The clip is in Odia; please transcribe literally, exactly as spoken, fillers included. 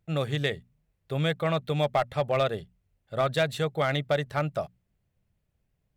ନୋହିଲେ, ତୁମେ କ'ଣ ତୁମ ପାଠ ବଳରେ, ରଜାଝିଅକୁ ଆଣି ପାରିଥାନ୍ତ ।